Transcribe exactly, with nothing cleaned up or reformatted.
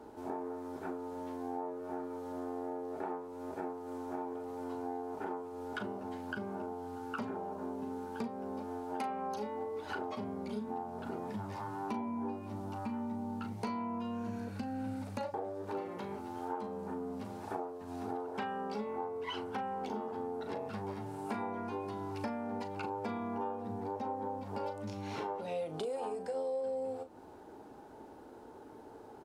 Where do you go